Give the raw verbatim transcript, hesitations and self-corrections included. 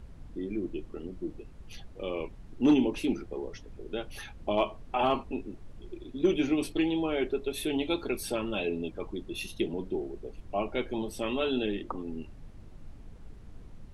и люди, кроме Путина. Ну, не Максим же Калашников, да? А, а люди же воспринимают это все не как рациональную какую-то систему доводов, а как эмоциональный